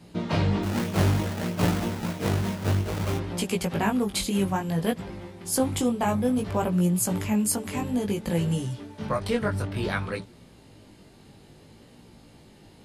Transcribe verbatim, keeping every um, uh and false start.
ជាកិច្ចចាប់ផ្ដើមលោកជ្រាវណ្ណរិទ្ធសូមជូនដើមរឿងនៃព័ត៌មានសំខាន់សំខាន់នៅរាត្រីនេះប្រធានរដ្ឋសភាអាមេរិក